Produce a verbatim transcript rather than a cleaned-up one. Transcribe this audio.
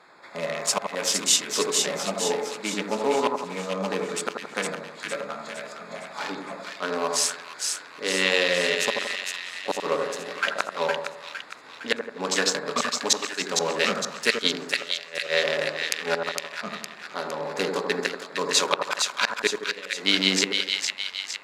えー、触りやすいし、そうですね、本当 ディージェー コントローラーの入門モデルとしてはぴったりなギターなんじゃないですかね。はい、ありがとうございます。えー、そのコントローラーですね。はい、あの持ち出したりとかもしきついと思うので、うん、ぜひぜひ、えー、皆さん、うん、あの手に取ってみてどうでしょうか。はい、ということで ディーディージェー